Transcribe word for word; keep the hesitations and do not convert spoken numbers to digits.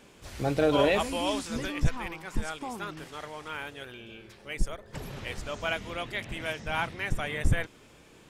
¿Me ha entrado otra vez? Oh, esa, esa técnica se da al instante, no ha robado nada de daño el Razor. Esto para Kuroko que activa el Darkness, ahí es el